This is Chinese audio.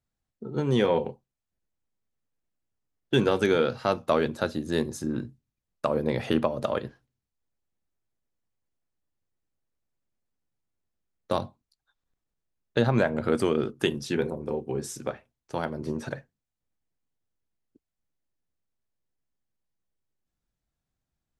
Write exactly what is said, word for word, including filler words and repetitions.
那你有，就你知道这个他导演，他其实之前是导演那个黑豹的导演，对啊，而且他们两个合作的电影基本上都不会失败，都还蛮精彩。